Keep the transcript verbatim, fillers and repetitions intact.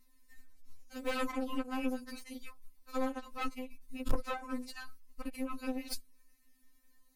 La meva paraula mai del Castelló, a l'hora del pati, ni portar-me menjar, perquè no acabés.